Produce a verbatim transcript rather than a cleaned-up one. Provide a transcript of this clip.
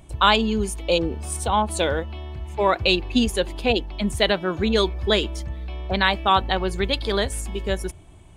I used a saucer for a piece of cake instead of a real plate. And I thought that was ridiculous because the